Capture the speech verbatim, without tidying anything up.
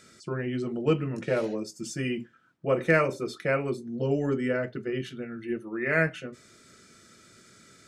So we're going to use a molybdenum catalyst to see what a catalyst does. Catalysts lower the activation energy of a reaction.